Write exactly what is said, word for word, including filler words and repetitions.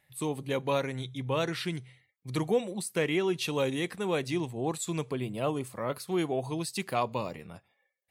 отцов для барыни и барышень, в другом устарелый человек наводил ворсу на полинялый фрак своего холостяка-барина.